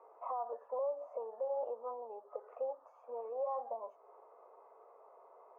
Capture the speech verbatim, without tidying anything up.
have a slow sailing even with the fleet Sharia based.